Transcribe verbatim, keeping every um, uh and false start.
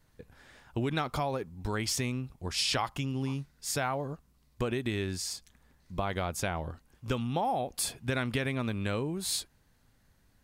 I would not call it bracing or shockingly sour, but it is, by God, sour. The malt that I'm getting on the nose